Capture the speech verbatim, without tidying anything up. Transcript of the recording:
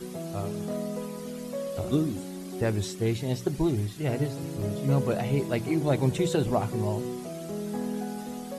uh, the blues. Devastation. It's the blues. Yeah, it is the blues. You know, but I hate, like, even like when she says rock and roll,